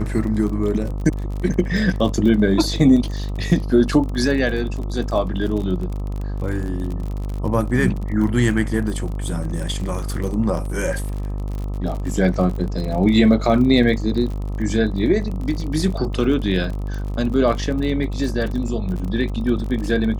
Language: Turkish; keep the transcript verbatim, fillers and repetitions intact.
yapıyorum diyordu böyle. Hatırlıyorum ya, Hüseyin'in böyle çok güzel yerleri, çok güzel tabirleri oluyordu. Ay. Ama bak bir de yurdun yemekleri de çok güzeldi ya. Şimdi hatırladım da. Öf. Ya güzeldi hakikaten ya. O yemekhane yemekleri güzel diye ve bizi kurtarıyordu ya. Hani böyle akşam ne yemek yiyeceğiz derdimiz olmuyordu. Direkt gidiyorduk ve güzel yemek